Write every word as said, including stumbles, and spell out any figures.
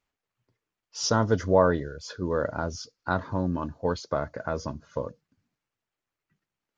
Savage warriors who were as at home on horseback as on foot.